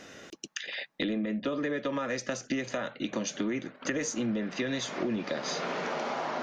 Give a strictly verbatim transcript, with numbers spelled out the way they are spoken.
El inventor debe tomar estas pieza y construir tres invenciones únicas.